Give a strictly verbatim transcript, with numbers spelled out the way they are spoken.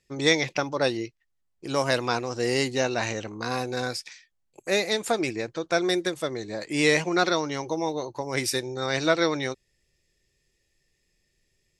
también están por allí. Y los hermanos de ella, las hermanas, e- en familia, totalmente en familia. Y es una reunión, como, como dicen, no es la reunión